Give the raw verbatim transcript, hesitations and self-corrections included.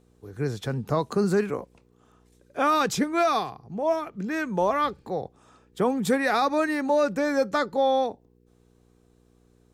그래서 전 더 큰 소리로 야 친구야 뭐 니 뭐라고 정철이 아버님 뭐 됐다고